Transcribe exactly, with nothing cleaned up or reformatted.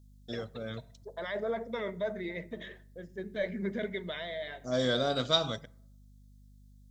ايوه فاهم. انا عايز اقول لك كده من بدري بس انت اكيد مترجم معايا يعني. ايوه لا انا فاهمك.